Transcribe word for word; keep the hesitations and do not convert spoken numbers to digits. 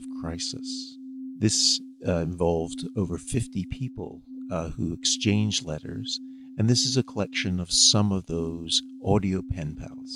crisis. This uh, involved over fifty people uh, who exchanged letters, and this is a collection of some of those audio pen pals.